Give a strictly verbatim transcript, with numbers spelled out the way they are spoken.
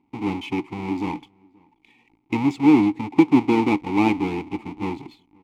one shape from the result. In this way, you can quickly build up a library of different poses.